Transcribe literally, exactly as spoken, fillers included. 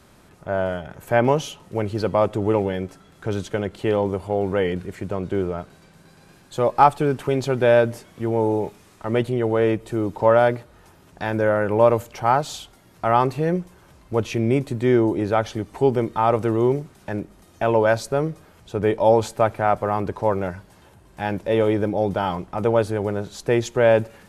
uh, Femos when he's about to Whirlwind, because it's going to kill the whole raid if you don't do that. So after the twins are dead, you will, are making your way to Korag, and there are a lot of trash around him. What you need to do is actually pull them out of the room and L O S them, so they all stack up around the corner and A O E them all down. Otherwise they're going to stay spread,